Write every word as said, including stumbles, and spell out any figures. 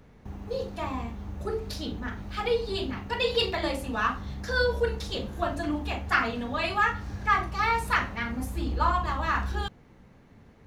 นี่แกคุณขิมอ่ะถ้าได้ยินอ่ะก็ได้ยินไปเลยสิวะคือคุณขิมควรจะรู้แก่ใจนะเว้ยว่าการแก้สั่งงานมาสี่รอบแล้วอ่ะคือ